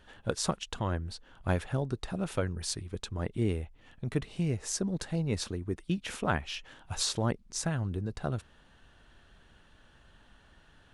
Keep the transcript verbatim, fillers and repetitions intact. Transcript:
At such times I have held the telephone receiver to my ear and could hear simultaneously with each flash a slight sound in the telephone.